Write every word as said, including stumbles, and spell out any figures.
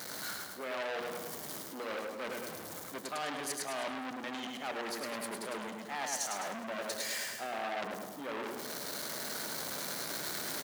Well, look, but the time has come. Many Cowboys fans will tell you past time, but, um, you know,